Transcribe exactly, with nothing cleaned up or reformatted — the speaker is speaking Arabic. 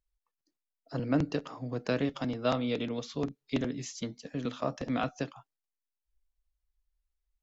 المنطق هو طريقة نظامية للوصول إلى الاستنتاج الخاطئ مع الثقة.